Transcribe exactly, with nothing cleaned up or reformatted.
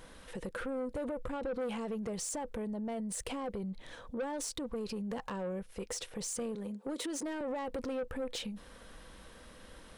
For the crew, they were probably having their supper in the men's cabin whilst awaiting the hour fixed for sailing, which was now rapidly approaching.